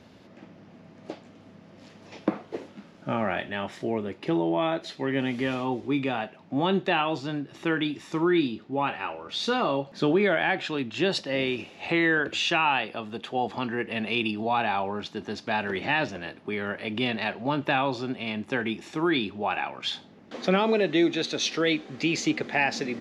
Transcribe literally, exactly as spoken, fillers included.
All right, now for the kilowatts, we're gonna go, we got one thousand thirty-three watt hours. So, so we are actually just a hair shy of the twelve eighty watt hours that this battery has in it. We are again at one thousand thirty-three watt hours. So now I'm gonna do just a straight D C capacity